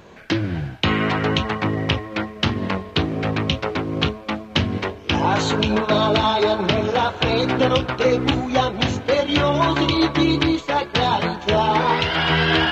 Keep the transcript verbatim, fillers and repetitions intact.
L'Himalaya nella fredda notte buia, misteriosi di sacralità.